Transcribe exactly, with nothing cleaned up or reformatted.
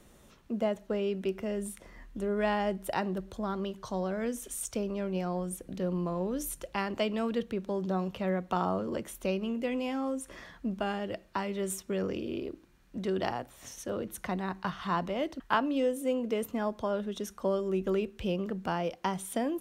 that way because the reds and the plummy colors stain your nails the most. And I know that people don't care about like staining their nails, but I just really do that, so it's kind of a habit. I'm using this nail polish which is called Legally Pink by Essence.